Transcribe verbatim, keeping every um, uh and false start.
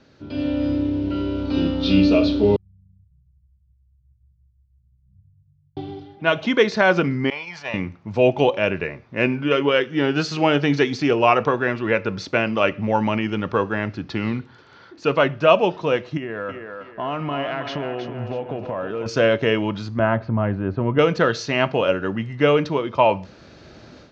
Jesus for. Now, Cubase has amazing vocal editing, and you know this is one of the things that you see a lot of programs where you have to spend like more money than the program to tune. So if I double click here, here on my on actual, my actual vocal part, let's say, okay, we'll just maximize this, and we'll go into our sample editor. We could go into what we call